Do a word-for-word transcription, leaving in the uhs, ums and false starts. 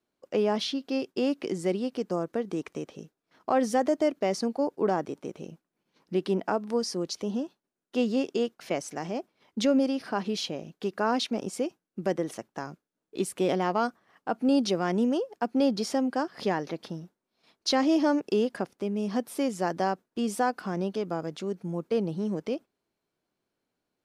عیاشی کے ایک ذریعے کے طور پر دیکھتے تھے اور زیادہ تر پیسوں کو اڑا دیتے تھے، لیکن اب وہ سوچتے ہیں کہ یہ ایک فیصلہ ہے جو میری خواہش ہے کہ کاش میں اسے بدل سکتا۔ اس کے علاوہ اپنی جوانی میں اپنے جسم کا خیال رکھیں۔ چاہے ہم ایک ہفتے میں حد سے زیادہ پیزا کھانے کے باوجود موٹے نہیں ہوتے،